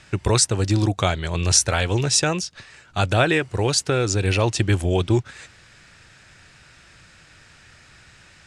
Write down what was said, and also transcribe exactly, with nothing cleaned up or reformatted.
просто водил руками. Он настраивал на сеанс, а далее просто заряжал тебе воду.